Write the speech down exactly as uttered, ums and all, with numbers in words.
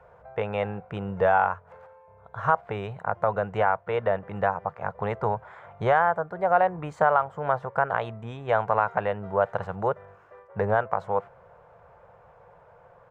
pengen pindah H P atau ganti H P dan pindah pakai akun itu, ya tentunya kalian bisa langsung masukkan I D yang telah kalian buat tersebut dengan password